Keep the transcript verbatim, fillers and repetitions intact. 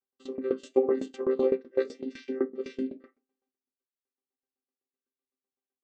some good stories to relate as he shared the sheep.